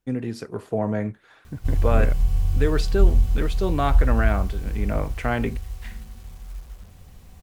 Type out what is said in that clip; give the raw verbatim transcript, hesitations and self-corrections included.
communities that were forming, but yeah. they were still they were still knocking around, you know, trying to